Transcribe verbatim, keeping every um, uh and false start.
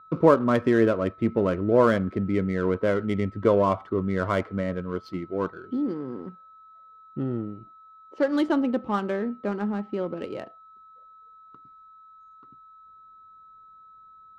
support my theory that like people like Lauren can be a mirror without needing to go off to a mirror high command and receive orders. Hmm. Hmm. Certainly something to ponder. Don't know how I feel about it yet.